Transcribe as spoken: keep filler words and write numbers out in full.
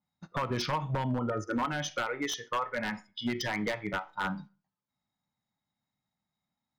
پادشاه با ملازمانش برای شکار به نزدیکی جنگلی رفتند.